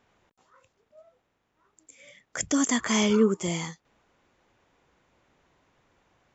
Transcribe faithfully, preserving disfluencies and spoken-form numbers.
кто такая лютая